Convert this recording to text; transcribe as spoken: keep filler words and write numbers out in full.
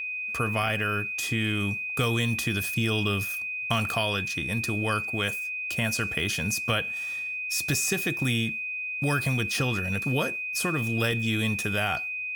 provider to go into the field of oncology and to work with cancer patients, but specifically working with children. What sort of led you into that?